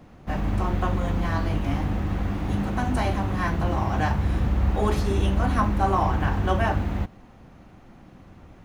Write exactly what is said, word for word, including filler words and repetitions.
แบบตอนประเมินงานอะไรเงี้ยอิงก็ตั้งใจทำงานตลอดอะโอทีอิงก็ทำตลอดอะแล้วแบบ